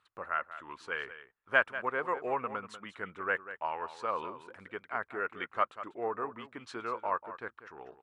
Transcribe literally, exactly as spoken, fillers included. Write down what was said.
Perhaps you will say that whatever ornaments we can direct ourselves and get accurately cut to order we consider architectural.